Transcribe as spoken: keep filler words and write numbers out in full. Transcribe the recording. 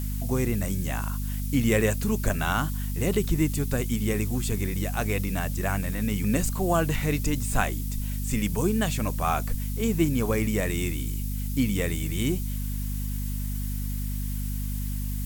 mĩrongo ĩrĩ na inya. Iria rĩa Turkana rĩandĩkithĩtio ta iria rĩgucagĩrĩria agendi na njĩra nene nĩ UNESCO World Heritage Site. Siliboi National Park ĩ thĩinĩ wa iria rĩrĩ. Iria rĩrĩ